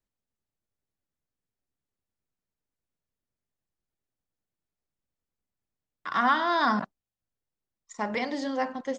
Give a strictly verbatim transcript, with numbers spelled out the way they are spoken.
Ah, sabendo de uns acontecimentos.